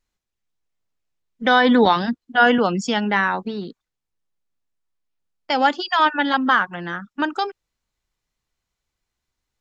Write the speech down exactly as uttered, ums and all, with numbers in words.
ดอยหลวงดอยหลวงเชียงดาวพี่แต่ว่าที่นอนมันลำบากหน่อยนะมันก็